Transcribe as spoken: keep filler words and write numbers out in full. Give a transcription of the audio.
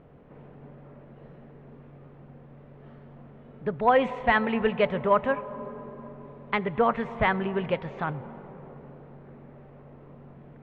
The boy's family will get a daughter, and the daughter's family will get a son.